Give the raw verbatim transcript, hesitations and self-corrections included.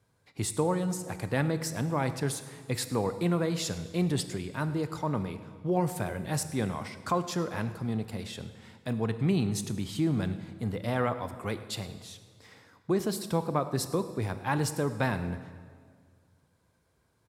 Historians, academics and writers explore innovation, industry and the economy, warfare and espionage, culture and communication, and what it means to be human in the era of great change. With us to talk about this book we have Alistair Benn,